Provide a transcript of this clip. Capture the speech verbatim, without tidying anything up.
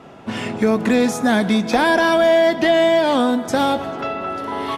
Your grace na the jar away day on top.